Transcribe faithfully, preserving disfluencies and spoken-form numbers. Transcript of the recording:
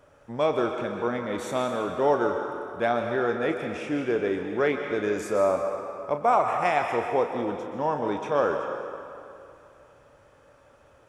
mother can bring a son or a daughter down here, and they can shoot at a rate that is uh, about half of what you would normally charge.